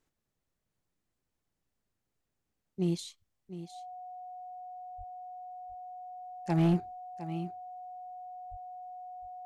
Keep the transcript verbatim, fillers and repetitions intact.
ماشي. ماشي. تمام. تمام.